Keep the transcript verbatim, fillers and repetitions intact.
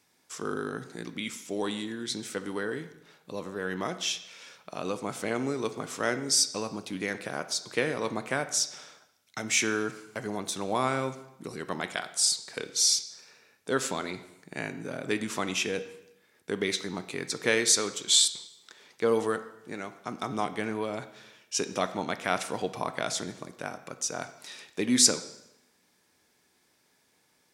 for, it'll be four years in February. I love her very much. I love my family, love my friends. I love my two damn cats. Okay, I love my cats. I'm sure every once in a while you'll hear about my cats because they're funny and uh, they do funny shit. They're basically my kids, okay? So just get over it. You know, I'm, I'm not going to uh, sit and talk about my cats for a whole podcast or anything like that, but uh, they do so.